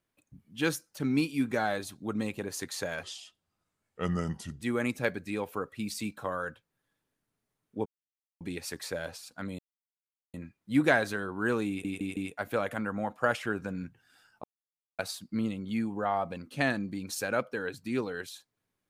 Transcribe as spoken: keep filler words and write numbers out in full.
just to meet you guys would make it a success. And then to do any type of deal for a P C card will be a success. I mean, you guys are really, I feel like, under more pressure than us, meaning you, Rob, and Ken, being set up there as dealers.